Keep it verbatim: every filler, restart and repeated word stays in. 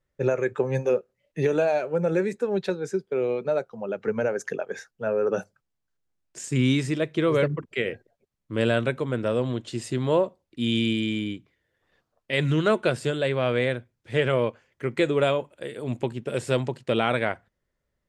Te la recomiendo. Yo la, bueno, la he visto muchas veces, pero nada como la primera vez que la ves, la verdad. Sí, sí la quiero Está ver muy porque buena. me la han recomendado muchísimo y en una ocasión la iba a ver, pero creo que dura eh, un poquito, es un poquito larga.